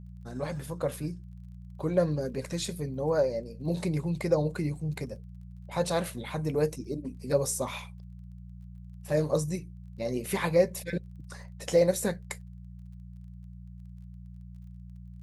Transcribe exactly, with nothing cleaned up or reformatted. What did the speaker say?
يعني الواحد بيفكر فيه كل ما بيكتشف ان هو يعني ممكن يكون كده وممكن يكون كده. محدش عارف لحد دلوقتي ايه الاجابه الصح. فاهم قصدي؟ يعني في حاجات فعلا تلاقي نفسك.